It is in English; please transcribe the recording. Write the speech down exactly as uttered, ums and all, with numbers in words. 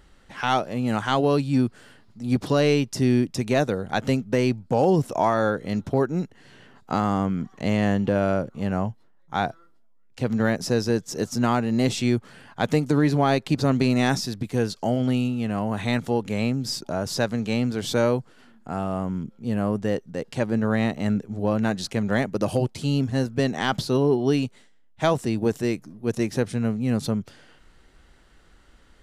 how you know how well you you play to together. I think they both are important. Um, and uh, you know, I Kevin Durant says it's it's not an issue. I think the reason why it keeps on being asked is because only you know a handful of games, uh, seven games or so. Um, you know, that, that Kevin Durant and, well, not just Kevin Durant, but the whole team has been absolutely healthy with the, with the exception of, you know, some